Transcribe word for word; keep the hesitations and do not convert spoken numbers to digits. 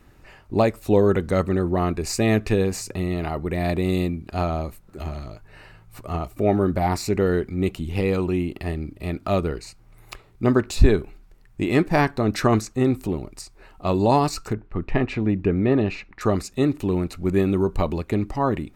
like Florida Governor Ron DeSantis, and I would add in uh, uh, uh, former Ambassador Nikki Haley and, and others. Number two, the impact on Trump's influence. A loss could potentially diminish Trump's influence within the Republican Party.